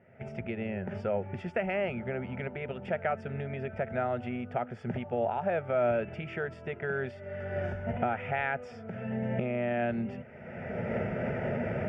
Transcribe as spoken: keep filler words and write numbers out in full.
It's to get in. So it's just a hang. You're gonna be, you're gonna be able to check out some new music technology, talk to some people. I'll have uh, t-shirts, stickers, uh, hats, and